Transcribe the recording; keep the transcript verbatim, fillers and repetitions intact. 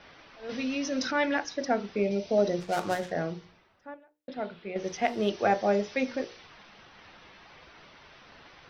I will be using time-lapse photography and recording throughout my film. Time-lapse photography is a technique whereby the frequent